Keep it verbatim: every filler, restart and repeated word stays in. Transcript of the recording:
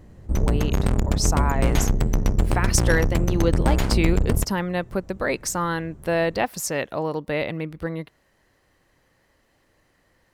weight or size faster than you would like to, it's time to put the brakes on the deficit a little bit and maybe bring your